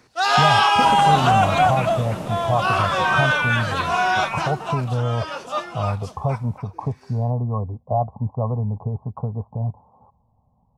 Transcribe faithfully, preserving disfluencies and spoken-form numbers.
Yeah, typically in my podcast we talk about the country, the culture there, uh, the presence of Christianity or the absence of it in the case of Kyrgyzstan.